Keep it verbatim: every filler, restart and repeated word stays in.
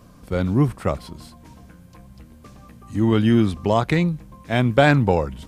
then roof trusses. You will use blocking and band boards